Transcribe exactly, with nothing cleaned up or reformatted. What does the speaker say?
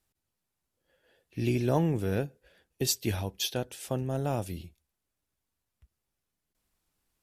Lilongwe ist die Hauptstadt von Malawi.